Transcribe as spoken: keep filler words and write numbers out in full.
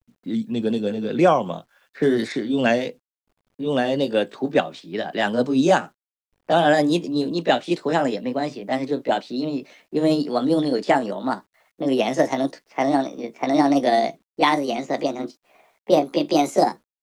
那个那个那个料嘛，是是用来用来那个涂表皮的，两个不一样。当然了，你你你表皮涂上了也没关系，但是就表皮，因为因为我们用那个酱油嘛，那个颜色才能才能让才能让那个鸭子颜色变成变变变色，